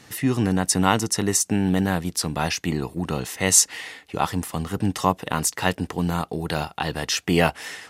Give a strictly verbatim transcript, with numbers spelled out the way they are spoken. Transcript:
Führende Nationalsozialisten, Männer wie zum Beispiel Rudolf Heß, Joachim von Ribbentrop, Ernst Kaltenbrunner oder Albert Speer